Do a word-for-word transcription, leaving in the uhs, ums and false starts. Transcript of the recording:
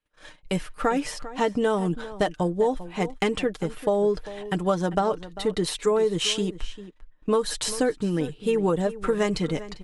If Christ had known that a wolf had entered the fold and was about to destroy the sheep, most certainly he would have prevented it.